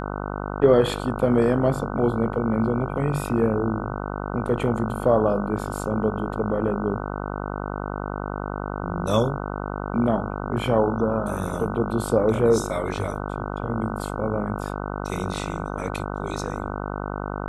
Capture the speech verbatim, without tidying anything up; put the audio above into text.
Eu acho que também é massa famoso, né? Pelo menos eu não conhecia, eu nunca tinha ouvido falar desse samba do trabalhador. Não? Não, já o da, da Ah, produção, eu já, Caraçal já. já tinha ouvido falar antes. Entendi. Olha que coisa aí.